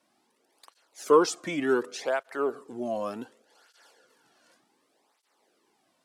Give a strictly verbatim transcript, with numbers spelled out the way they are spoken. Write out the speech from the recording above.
First Peter chapter one,